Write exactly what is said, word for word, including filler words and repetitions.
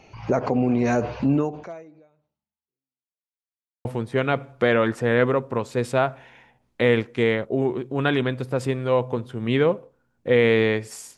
la comunidad no caiga. No funciona, pero el cerebro procesa el que u- un alimento está siendo consumido, es